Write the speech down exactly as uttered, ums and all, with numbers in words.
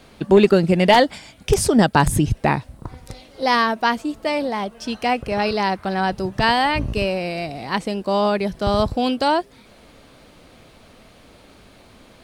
el público en general, ¿qué es una pasista? La pasista es la chica que baila con la batucada, que hacen coreos todos juntos.